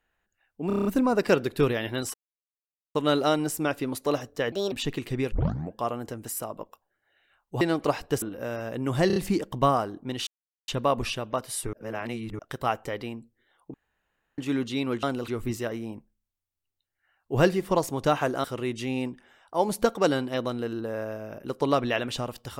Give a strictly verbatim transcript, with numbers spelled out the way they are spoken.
ومثل ما ذكر الدكتور يعني احنا صرنا الآن نسمع في مصطلح التعدين بشكل كبير مقارنة في السابق. وهنا نطرح التساؤل آه انه هل في اقبال من الشباب والشابات السعوديين يعني قطاع التعدين والجيولوجيين والجيوفيزيائيين، وهل في فرص متاحة الآن خريجين أو مستقبلا أيضا للطلاب اللي على مشارف التخرج